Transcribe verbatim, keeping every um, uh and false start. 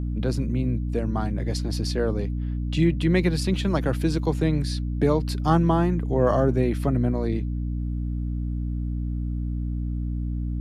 It doesn't mean their mind, I guess, necessarily. Do you do you make a distinction? Like, are physical things built on mind, or are they fundamentally